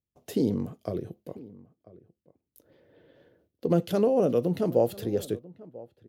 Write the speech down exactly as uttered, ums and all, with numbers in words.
team allihopa. De här kanalerna, de kan vara av tre stycken.